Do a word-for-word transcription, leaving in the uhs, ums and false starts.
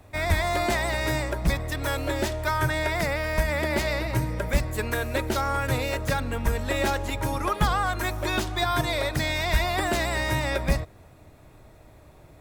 विच ननकाणे विच ननकाणे जन्म लिया जी गुरु नानक प्यारे ने।